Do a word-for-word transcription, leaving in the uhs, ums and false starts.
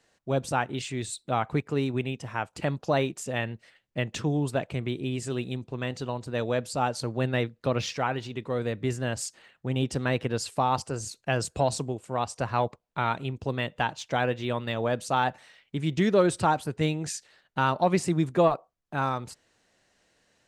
website issues uh, quickly. We need to have templates and and tools that can be easily implemented onto their website. So when they've got a strategy to grow their business, we need to make it as fast as, as possible for us to help uh, implement that strategy on their website. If you do those types of things, uh, obviously we've got um,